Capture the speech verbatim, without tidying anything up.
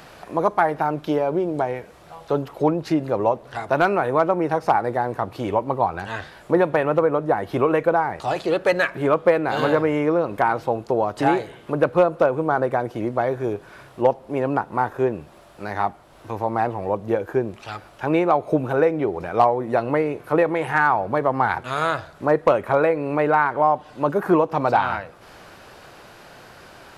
มันก็ไปตามเกียร์วิ่งไปจนคุ้นชินกับรถแต่นั้นหมายว่าต้องมีทักษะในการขับขี่รถมาก่อนนะไม่จำเป็นว่าต้องเป็นรถใหญ่ขี่รถเล็กก็ได้ขอให้ขี่รถเป็นอ่ะขี่รถเป็นอ่ะมันจะมีเรื่องของการทรงตัวทีนี้มันจะเพิ่มเติมขึ้นมาในการขี่บิ๊กไบค์ก็คือรถมีน้ำหนักมากขึ้นนะครับperformance ของรถเยอะขึ้นทั้งนี้เราคุมคันเร่งอยู่เนี่ยเรายังไม่เขาเรียกไม่ห้าวไม่ประมาทไม่เปิดคันเร่งไม่ลากรอบมันก็คือรถธรรมดา